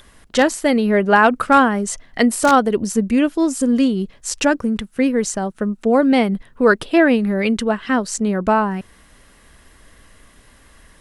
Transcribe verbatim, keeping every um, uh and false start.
Just then he heard loud cries and saw that it was the beautiful Zali struggling to free herself from four men who were carrying her into a house nearby.